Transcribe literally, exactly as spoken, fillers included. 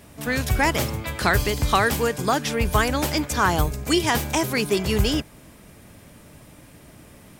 Approved credit. Carpet, hardwood, luxury vinyl, and tile. We have everything you need.